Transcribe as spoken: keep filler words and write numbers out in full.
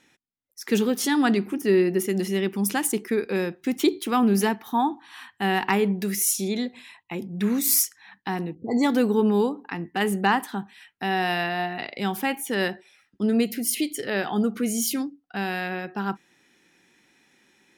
Ce que je retiens, moi, du coup, de, de, ces, de ces réponses-là, c'est que euh, petite, tu vois, on nous apprend euh, à être docile, à être douce, à ne pas dire de gros mots, à ne pas se battre. Euh, et en fait, euh, on nous met tout de suite euh, en opposition euh, par rapport